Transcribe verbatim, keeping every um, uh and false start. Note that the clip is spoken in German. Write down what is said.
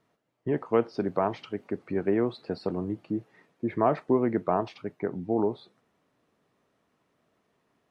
Hier kreuzte die Bahnstrecke Piräus–Thessaloniki die schmalspurige Bahnstrecke Volos.